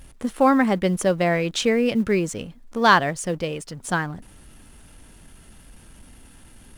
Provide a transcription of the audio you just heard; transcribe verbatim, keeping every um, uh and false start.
The former had been so very cheery and breezy, the latter so dazed and silent.